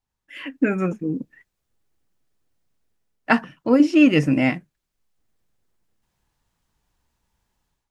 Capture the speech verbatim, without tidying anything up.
そうそうそう。あ、美味しいですね。